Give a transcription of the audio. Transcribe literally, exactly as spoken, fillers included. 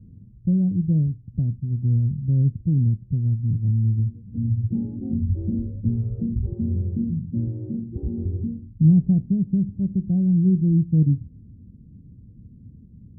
To ja idę spać w ogóle, bo jest północ, poważnie wam mówię. Na czacie się spotykają ludzie i serii.